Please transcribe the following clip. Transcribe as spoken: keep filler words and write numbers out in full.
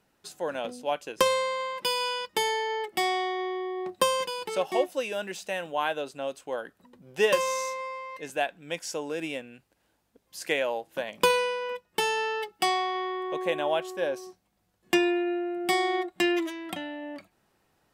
four notes. Watch this. So hopefully you understand why those notes work. This is that Mixolydian scale thing. Okay, now watch this.